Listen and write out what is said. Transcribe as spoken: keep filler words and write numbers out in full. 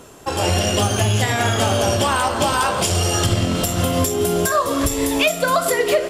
Oh, it's also